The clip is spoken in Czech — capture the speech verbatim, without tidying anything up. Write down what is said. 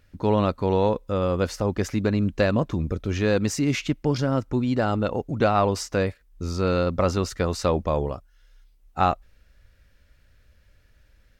kolo na kolo ve vztahu ke slíbeným tématům, protože my si ještě pořád povídáme o událostech z brazilského São Paula. A